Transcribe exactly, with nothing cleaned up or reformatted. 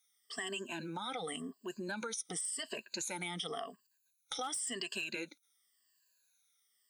planning and modeling with numbers specific to San Angelo, plus syndicated